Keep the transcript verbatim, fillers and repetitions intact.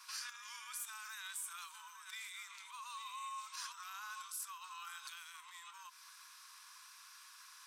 رو سر سهودین باد رد و صاعقه میباد.